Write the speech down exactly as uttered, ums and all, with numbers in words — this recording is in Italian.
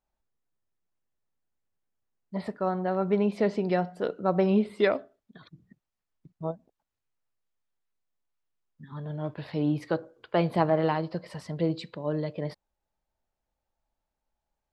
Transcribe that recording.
La seconda, va benissimo il singhiozzo, va benissimo. No, no, no, non lo preferisco. Tu pensi a avere l'alito che sa sempre di cipolle, che ne